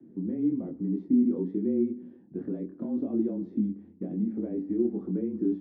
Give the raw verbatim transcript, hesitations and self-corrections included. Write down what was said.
mee, maar ook het ministerie, O C W, de Gelijke Kansen Alliantie. Ja, en die verwijst heel veel gemeentes